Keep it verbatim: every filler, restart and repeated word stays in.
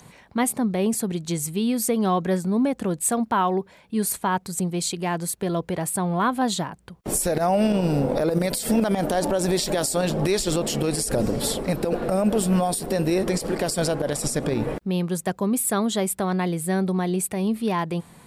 mas também sobre desvios em obras no metrô de São Paulo e os fatos investigados pela Operação Lava Jato. Serão elementos fundamentais para as investigações destes outros dois escândalos. Então, ambos, no nosso entender, têm explicações a dar a essa C P I. Membros da comissão já estão analisando uma lista enviada em